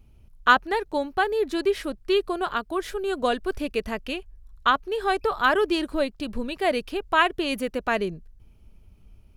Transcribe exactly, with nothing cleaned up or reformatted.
আপনার কোম্পানির যদি সত্যিই কোনও আকর্ষণীয় গল্প থেকে থাকে, আপনি হয়তো আরও দীর্ঘ একটি ভূমিকা রেখে পার পেয়ে যেতে পারেন।